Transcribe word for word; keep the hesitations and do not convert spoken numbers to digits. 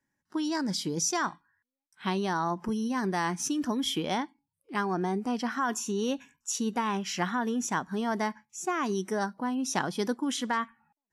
不一样的学校，还有不一样的新同学。让我们带着好奇，期待石浩林小朋友的下一个关于小学的故事吧。